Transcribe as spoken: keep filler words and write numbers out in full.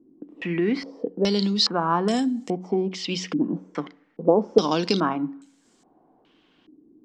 Flüsse auswählen beziehungsweise Gewässer. Wasser allgemein.